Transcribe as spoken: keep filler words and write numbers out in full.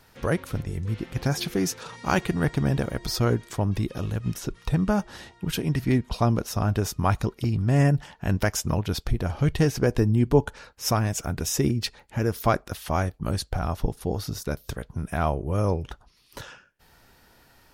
break from the immediate catastrophes, I can recommend our episode from the eleventh of September, in which I interviewed climate scientist Michael E. Mann and vaccinologist Peter Hotez about their new book, Science Under Siege, How to Fight the Five Most Powerful Forces That Threaten Our World.